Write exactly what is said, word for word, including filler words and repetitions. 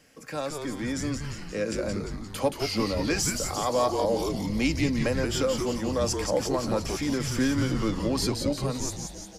Podcast gewesen. Er ist ein Top-Journalist, aber auch Medienmanager von Jonas Kaufmann, hat viele Filme über große Opern